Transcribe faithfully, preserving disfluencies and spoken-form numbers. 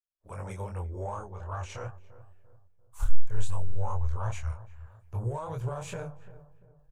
When are we going to war with Russia? There's no war with Russia. The war with Russia